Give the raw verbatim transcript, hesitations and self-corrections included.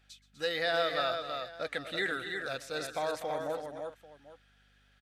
They have a, a computer that says power four morph.